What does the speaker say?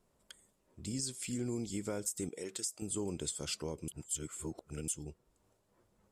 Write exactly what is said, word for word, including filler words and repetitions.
Diese fiel nun jeweils dem ältesten Sohn des verstorbenen Söyfugnen zu.